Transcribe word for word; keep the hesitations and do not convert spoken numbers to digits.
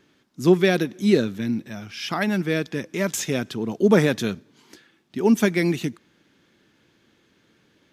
So werdet ihr, wenn erscheinen wird der Erzhärte oder Oberhärte, die unvergängliche